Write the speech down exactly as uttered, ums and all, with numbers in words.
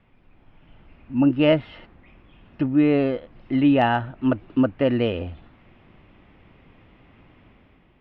Mengges tuwe lia metele.